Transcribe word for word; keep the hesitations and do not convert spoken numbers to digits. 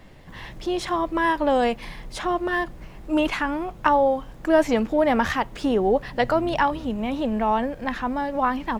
พี่ชอบมากเลยชอบมากมีทั้งเอาเกลือสีชมพูเนี่ยมาขัดผิวแล้วก็มีเอาหินเนี่ยหินร้อนนะคะมาวางที่หลัง